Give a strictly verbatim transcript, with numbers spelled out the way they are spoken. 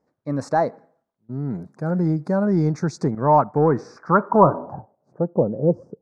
in the state. Mm, gonna be gonna be interesting, right, boys? Strickland, Strickland, S